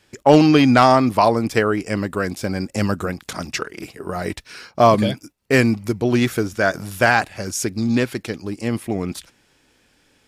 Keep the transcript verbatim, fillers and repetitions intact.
only non-voluntary immigrants in an immigrant country, right? Um, okay. And the belief is that that has significantly influenced